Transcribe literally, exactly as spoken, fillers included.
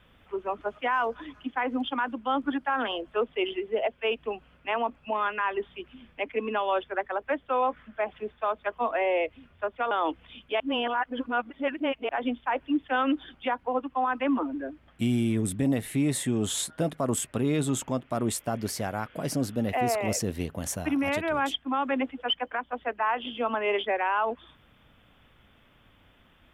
inclusão social, que faz um chamado banco de talentos, ou seja, é feito, né, uma, uma análise, né, criminológica daquela pessoa, com perfil socio, é, sociolão. E aí, lá do Hub, a gente sai pensando de acordo com a demanda. E os benefícios, tanto para os presos quanto para o Estado do Ceará, quais são os benefícios é, que você vê com essa Primeiro, atitude? Eu acho que o maior benefício acho que é para a sociedade, de uma maneira geral.